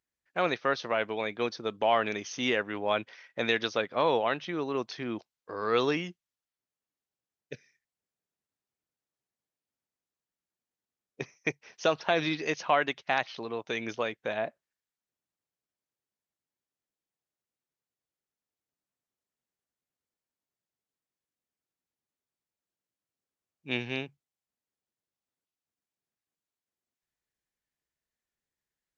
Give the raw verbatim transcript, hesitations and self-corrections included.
And when they first arrive, but when they go to the barn and they see everyone, and they're just like, "Oh, aren't you a little too early?" Sometimes you, it's hard to catch little things like that. Hmm.